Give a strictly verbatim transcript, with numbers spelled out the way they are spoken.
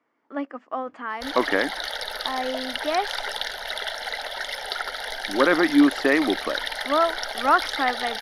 like, of all time. Okay. I guess... Whatever you say, we'll play. Well, Rock Style by